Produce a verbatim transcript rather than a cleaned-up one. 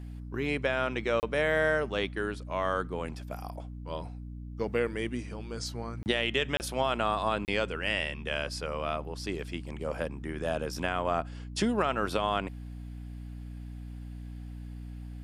Rebound to Gobert. Lakers are going to foul. Well, Gobert, maybe he'll miss one. Yeah, he did miss one uh, on the other end. Uh, so uh, we'll see if he can go ahead and do that. As now uh, two runners on.